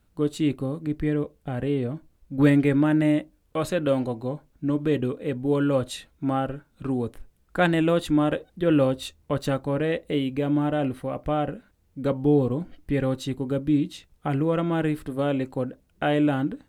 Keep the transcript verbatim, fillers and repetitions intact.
gochiko gi piero ariyo, gwenge mane osedongogo nobedo e bwo loch mar ruoth. Kane loch mar joloch ochakore e higa mar aluf apar gaboro piero ochiko gabich, alwora mar Rift Valley kod Highland